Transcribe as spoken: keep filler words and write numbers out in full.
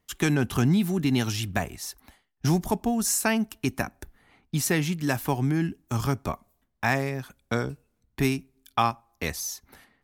que notre niveau d'énergie baisse. Je vous propose cinq étapes. Il s'agit de la formule REPAS. R E P A S.